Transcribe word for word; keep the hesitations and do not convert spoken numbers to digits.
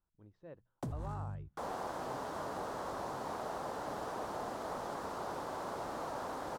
when he said, "Alive!"